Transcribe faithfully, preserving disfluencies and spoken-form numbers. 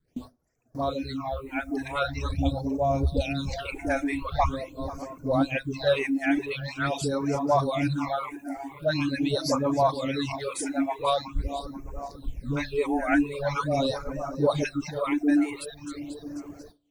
قال الإمام ابن عبد الهادي رحمه الله تعالى في كتابه المحرر: وعن عبد الله بن عمرو بن العاص رضي الله عنهما أن النبي صلى الله عليه وسلم قال: بلغوا عني ولو آية وحدثوا عن بني